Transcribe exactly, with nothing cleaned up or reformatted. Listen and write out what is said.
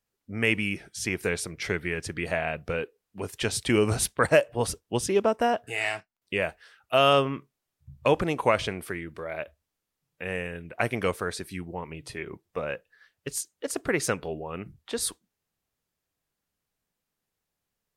maybe see if there's some trivia to be had. But with just two of us, Brett, we'll we'll see about that. Yeah, yeah. Um, opening question for you, Brett, and I can go first if you want me to, but it's it's a pretty simple one. Just